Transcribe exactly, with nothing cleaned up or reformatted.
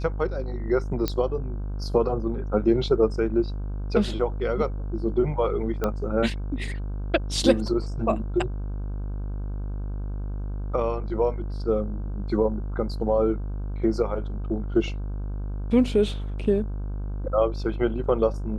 Ich habe heute eine gegessen, das war dann, das war dann so eine italienische tatsächlich. Ich habe mich auch geärgert, weil die so dünn war irgendwie. Ich dachte, hä? Wieso ist denn die dünn? Äh, die war mit, ähm, die war mit ganz normal Käse halt und Thunfisch. Thunfisch, okay. Ja, habe ich, hab ich mir liefern lassen.